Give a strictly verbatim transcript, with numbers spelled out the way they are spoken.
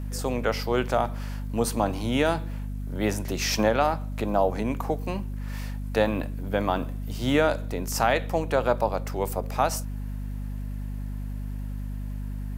Verletzung der Schulter muss man hier wesentlich schneller genau hingucken, denn wenn man hier den Zeitpunkt der Reparatur verpasst,